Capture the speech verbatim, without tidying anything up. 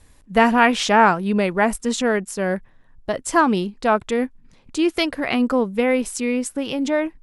That I shall, you may rest assured, sir. But tell me, doctor, do you think her ankle very seriously injured?